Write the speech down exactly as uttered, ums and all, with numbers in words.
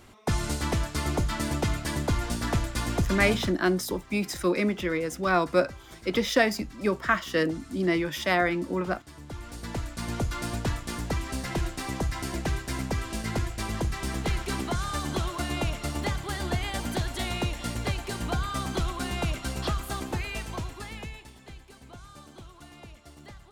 Information and sort of beautiful imagery as well, but it just shows you your passion, you know, you're sharing all of that.